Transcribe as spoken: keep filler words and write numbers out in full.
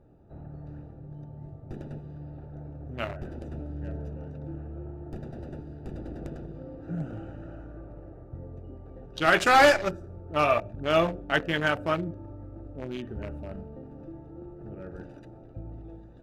No. Should I try it? Let's, uh, no? I can't have fun? Only you can have fun.